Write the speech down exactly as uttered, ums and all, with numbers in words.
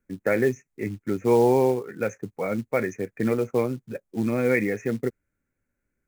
mentales, e incluso las que puedan parecer que no lo son, la- uno debería siempre